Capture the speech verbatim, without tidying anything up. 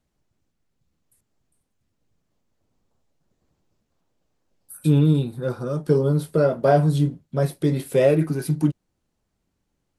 Sim, aham, pelo menos para bairros de mais periféricos, assim,